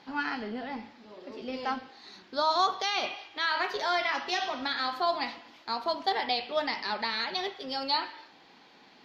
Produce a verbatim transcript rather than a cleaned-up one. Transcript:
hoa được nữa này. Các chị lên tâm. Rồi ok. Nào các chị ơi, nào tiếp một mã áo phông này. Áo phông rất là đẹp luôn này, áo đá nhá các chị yêu nhá.